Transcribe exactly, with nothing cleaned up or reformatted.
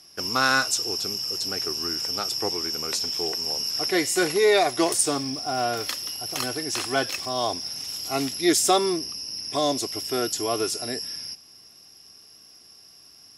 a mat or to, or to make a roof, and that's probably the most important one. Okay, so here I've got some, uh, I, th I, mean, I think this is red palm, and you know, some palms are preferred to others, and it